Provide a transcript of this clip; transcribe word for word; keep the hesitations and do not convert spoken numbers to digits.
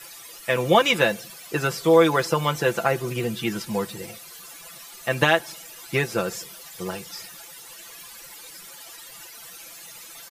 And one event is a story where someone says, I believe in Jesus more today. And that gives us light.